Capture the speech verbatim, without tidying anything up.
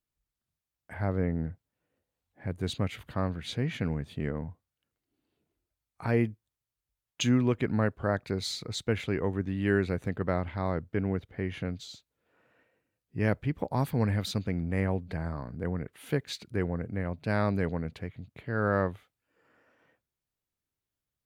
having had this much of conversation with you, I do look at my practice, especially over the years. I think about how I've been with patients. Yeah, people often want to have something nailed down. They want it fixed. They want it nailed down. They want it taken care of.